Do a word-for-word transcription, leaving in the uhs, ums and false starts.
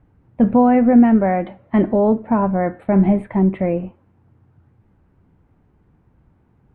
The boy remembered an old proverb from his country.